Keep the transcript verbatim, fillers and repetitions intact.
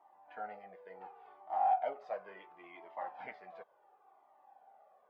turning anything uh, outside the, the, the fireplace into